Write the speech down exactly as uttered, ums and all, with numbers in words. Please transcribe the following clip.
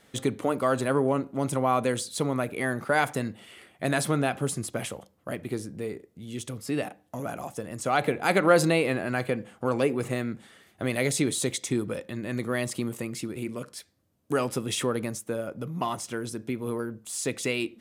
There's good point guards, and every one, once in a while there's someone like Aaron Craft, and and that's when that person's special, right? Because they you just don't see that all that often. And so I could I could resonate and, and I could relate with him. I mean, I guess he was six two, but in, in the grand scheme of things, he he looked relatively short against the the monsters, the people who were six eight.